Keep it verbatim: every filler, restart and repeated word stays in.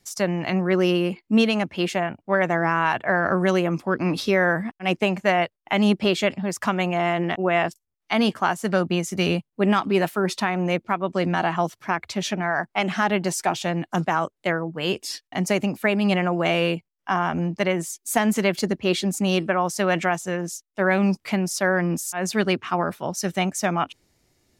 and, and really meeting a patient where they're at are, are really important here. And I think that any patient who's coming in with any class of obesity would not be the first time they've probably met a health practitioner and had a discussion about their weight. And so I think framing it in a way um, that is sensitive to the patient's need, but also addresses their own concerns is really powerful. So thanks so much.